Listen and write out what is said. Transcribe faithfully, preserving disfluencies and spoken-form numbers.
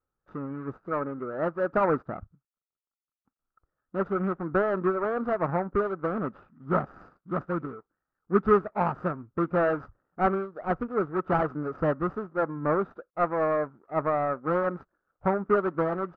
team was thrown into it. That's, that's always tough. Next one here from Ben. Do the Rams have a home field advantage? Yes. Yes, they do. Which is awesome because, I mean, I think it was Rich Eisen that said this is the most of a, of a Rams home field advantage